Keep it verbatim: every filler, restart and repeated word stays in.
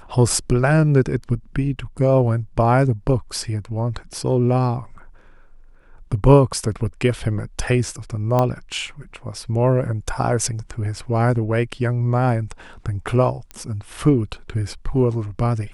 how splendid it would be to go and buy the books he had wanted so long. The books that would give him a taste of the knowledge, which was more enticing to his wide-awake young mind than clothes and food to his poor little body.